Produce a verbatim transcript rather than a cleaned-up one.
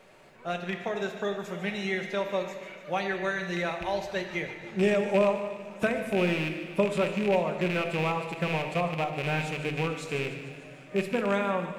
Uh, to be part of this program for many years. Tell folks why you're wearing the uh, All-State gear. Yeah, well, thankfully, folks like you all are good enough to allow us to come on and talk about the National Good Works Day. It's been around